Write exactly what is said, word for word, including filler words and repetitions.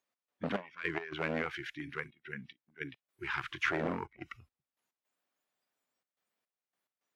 In twenty-five years, when you're fifteen, twenty, twenty, twenty, we have to train our people.